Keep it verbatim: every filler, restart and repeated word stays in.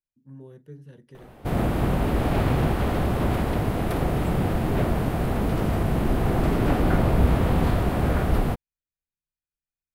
como de pensar que era.